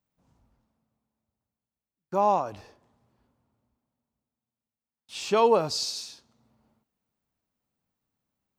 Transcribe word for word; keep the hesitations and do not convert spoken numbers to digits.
God, show us